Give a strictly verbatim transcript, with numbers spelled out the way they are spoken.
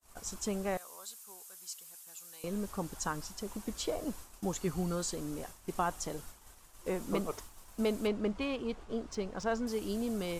så tænker jeg også på, at vi skal have personale med kompetence til at kunne betjene måske hundrede senge mere. Det er bare et tal. Øh, men, men, men, men det er et, en ting. Og så er jeg sådan set enig med,